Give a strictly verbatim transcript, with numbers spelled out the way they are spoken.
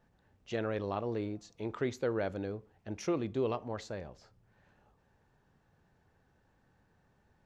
generate a lot of leads, increase their revenue, and truly do a lot more sales.